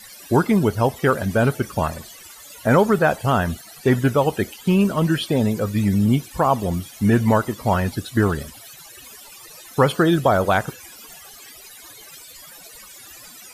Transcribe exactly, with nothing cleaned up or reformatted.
working with healthcare and benefit clients. And over that time, they've developed a keen understanding of the unique problems mid-market clients experience. Frustrated by a lack of